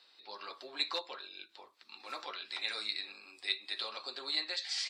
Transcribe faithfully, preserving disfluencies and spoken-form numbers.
por lo público, por el, por, bueno, por el dinero de, de todos los contribuyentes,